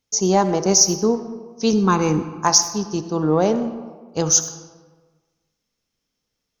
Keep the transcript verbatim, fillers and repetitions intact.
berezia merezi du filmaren azpitituluen euskara.